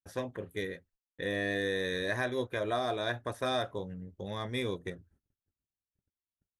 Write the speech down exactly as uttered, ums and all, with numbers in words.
razón, porque eh, es algo que hablaba la vez pasada con, con un amigo que